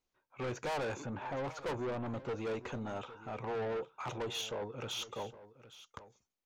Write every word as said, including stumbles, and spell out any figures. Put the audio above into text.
Roedd Gareth yn hel atgofion am y dyddiau cynnar ar ôl arloesol yr ysgol.